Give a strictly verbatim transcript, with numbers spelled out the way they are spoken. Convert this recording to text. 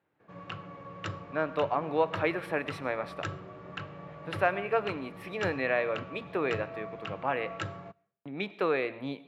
なんと暗号は解読されてしまいました。そしてアメリカ軍に次の狙いはミッドウェーだということがバレ、ミッドウェーに